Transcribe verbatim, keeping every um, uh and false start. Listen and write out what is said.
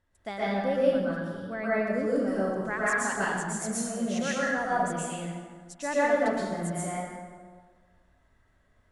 Then a big monkey, wearing a blue coat with brass buttons and swinging a short club in his hand, strutted up to them and said,